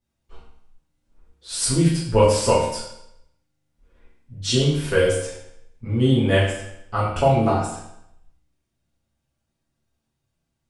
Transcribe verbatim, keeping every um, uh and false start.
Swift but soft. Jim first, me next, and Tom last.